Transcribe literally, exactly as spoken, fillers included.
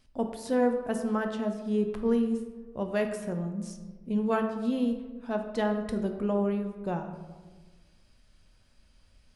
Observe as much as ye please of excellence in what ye have done to the glory of God.